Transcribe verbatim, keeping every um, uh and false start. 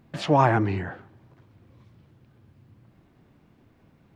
That's why I'm here.